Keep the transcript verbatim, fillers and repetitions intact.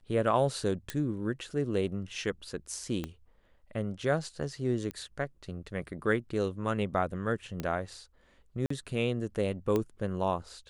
He had also two richly laden ships at sea, and just as he was expecting to make a great deal of money by the merchandise, news came that they had both been lost.